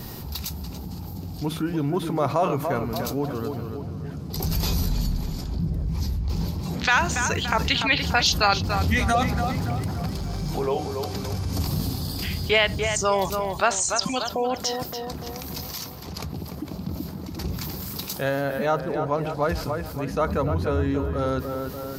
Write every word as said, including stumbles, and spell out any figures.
Musst du, ihr musst du mal Haare färben, in Rot oder so. Was? Ich hab dich nicht verstanden. Jetzt so. Was ist mit Rot? Äh, er hat orange-weiß. Ich sagte, er muss ja äh,